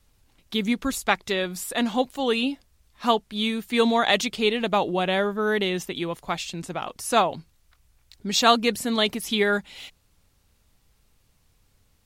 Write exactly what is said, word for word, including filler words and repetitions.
give you perspectives, and hopefully help you feel more educated about whatever it is that you have questions about. So, Michelle Gibson Lake is here.